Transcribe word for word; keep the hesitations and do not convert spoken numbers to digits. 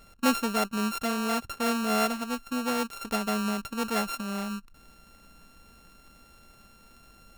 Missus Edmondson left her and Laura to have a few words together and went to the dressing room.